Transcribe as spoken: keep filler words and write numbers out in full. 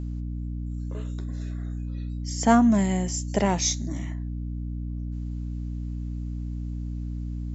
самое страшное